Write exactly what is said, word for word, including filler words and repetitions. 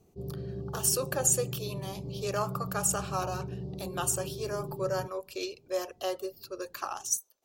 Asuka Sekine, Hiroko Kasahara, and Masahiro Kuranuki were added to the cast.